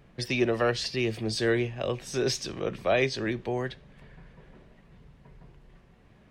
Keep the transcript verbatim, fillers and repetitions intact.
There's the University of Missouri Health System Advisory Board.